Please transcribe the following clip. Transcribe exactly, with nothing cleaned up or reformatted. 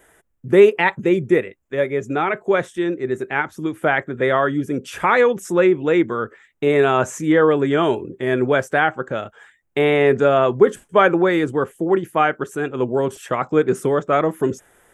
They act, they did it. Like, it's not a question. It is an absolute fact that they are using child slave labor in uh, Sierra Leone and West Africa. And uh, which, by the way, is where forty-five percent of the world's chocolate is sourced out of, from